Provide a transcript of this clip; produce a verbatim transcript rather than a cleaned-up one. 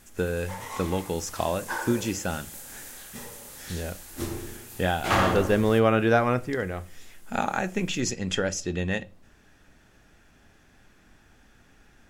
the the locals call it, Fujisan. Yeah. Yeah. Uh, does Emily want to do that one with you or no? Uh, I think she's interested in it.